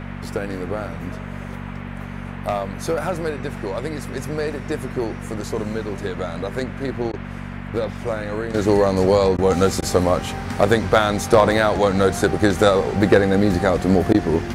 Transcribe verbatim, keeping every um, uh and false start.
sustaining the band. Um, so it has made it difficult. I think it's, it's made it difficult for the sort of middle tier band. I think people that are playing arenas all around the world won't notice it so much. I think bands starting out won't notice it because they'll be getting their music out to more people.